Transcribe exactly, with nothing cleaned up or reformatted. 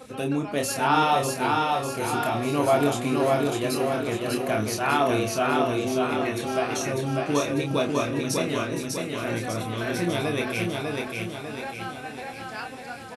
Estoy muy pesado, pesado, que si camino varios kilómetros ya no va, que estoy cansado, cansado, y eso está, ese es un cuerpo, mi cuerpo, mi señales, mi corazón, señales de que, señales de que,